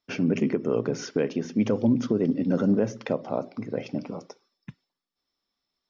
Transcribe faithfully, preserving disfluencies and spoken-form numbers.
Mittelgebirges, welches wiederum zu den Inneren Westkarpaten gerechnet wird.